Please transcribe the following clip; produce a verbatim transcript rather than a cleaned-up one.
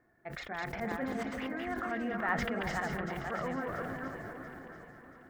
Extract has been a superior cardiovascular supplement for over